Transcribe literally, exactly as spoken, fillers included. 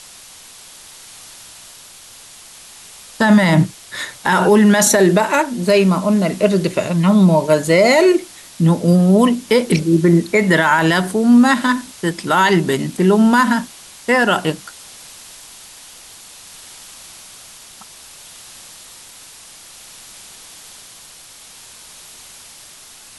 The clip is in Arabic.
تمام. أقول مثل بقى زي ما قلنا القرد فإن أمه غزال، نقول اقلي بالقدر على فمها تطلع البنت لأمها. إيه رأيك؟